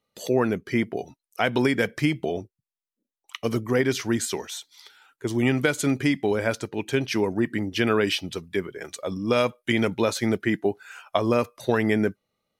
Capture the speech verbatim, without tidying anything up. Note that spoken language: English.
pour into people. I believe that people are the greatest resource, because when you invest in people, it has the potential of reaping generations of dividends. I love being a blessing to people. I love pouring into